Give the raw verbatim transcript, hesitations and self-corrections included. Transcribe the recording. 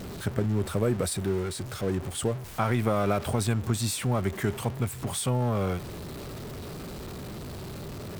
épanoui au travail, bah, c'est de, c'est de travailler pour soi. Arrive à la troisième position avec trente-neuf pour cent. Euh,